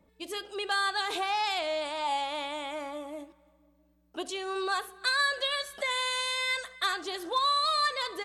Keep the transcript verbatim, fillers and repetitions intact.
You took me by the hand, but you must understand, I just wanna